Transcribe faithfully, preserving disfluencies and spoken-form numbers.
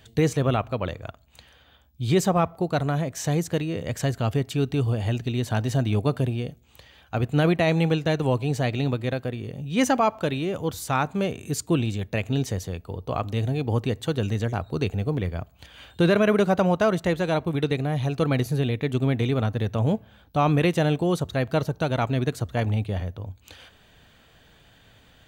Stress level आपका बढ़ेगा। ये सब आपको करना है। एक्सरसाइज करिए, एक्सरसाइज काफ़ी अच्छी होती है हेल्थ के लिए। साथ ही साथ योगा करिए। अब इतना भी टाइम नहीं मिलता है तो वॉकिंग, साइकिलिंग वगैरह करिए। ये सब आप करिए और साथ में इसको लीजिए ट्रैकिंग सेशन को, तो आप देखना कि बहुत ही अच्छा और जल्दी रिजल्ट आपको देखने को मिलेगा। तो इधर मेरा वीडियो खत्म होता है। और इस टाइप से अगर आपको वीडियो देखना है हेल्थ और मेडिसिन से रिलेटेड, जो कि मैं डेली बनाते रहता हूँ, तो आप मेरे चैनल को सब्सक्राइब कर सकते हो अगर आपने अभी तक सब्सक्राइब नहीं किया है तो।